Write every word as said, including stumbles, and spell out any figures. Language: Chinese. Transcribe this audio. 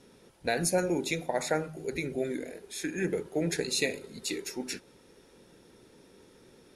南三陆金华山国定公园是日本宫城县已解除指定。